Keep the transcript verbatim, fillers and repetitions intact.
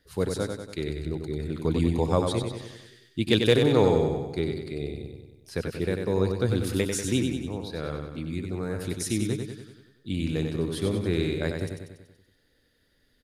fuerza que lo que es el co-living co-housing, y que el término que, que se refiere a todo esto es el flex living, ¿no? O sea, vivir de manera flexible, y la introducción de a este